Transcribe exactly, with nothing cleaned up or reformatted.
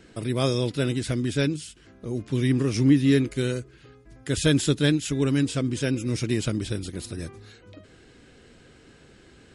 L'arribada del tren aquí a Sant Vicenç ho podríem resumir dient que, que sense tren segurament Sant Vicenç no seria Sant Vicenç de Castellet.